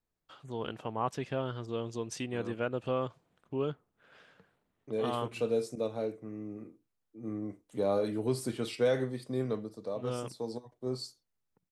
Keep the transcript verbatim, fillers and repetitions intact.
so Informatiker, also so ein Senior Ja. Developer, cool. Ja, ich würde Ähm, stattdessen dann halt ein, ein ja, juristisches Schwergewicht nehmen, damit du da ja, bestens versorgt bist.